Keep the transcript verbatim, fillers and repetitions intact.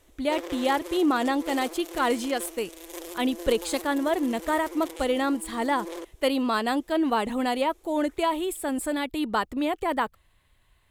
आपल्या T R P मानांकनाची काळजी असते आणि प्रेक्षकांवर नकारात्मक परिणाम झाला तरी मानांकन वाढवणाऱ्या कोणत्याही सनसनाटी बातम्या त्या दाख